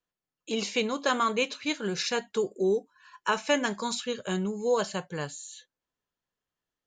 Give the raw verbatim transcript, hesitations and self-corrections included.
Il fait notamment détruire le château haut afin d'en construire un nouveau à sa place.